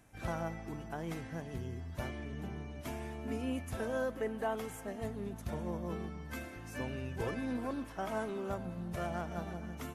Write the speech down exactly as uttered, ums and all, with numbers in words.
ข้าอุ่นไอให้พักมีเธอเป็นดังแสงทองส่งบนหนทางลำบาก